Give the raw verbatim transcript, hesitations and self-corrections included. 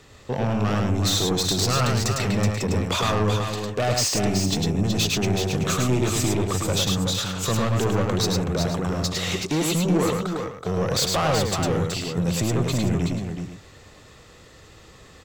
online resource designed to connect and empower backstage and administrative and creative theater professionals from underrepresented backgrounds. If you work or aspire to work in the theater community,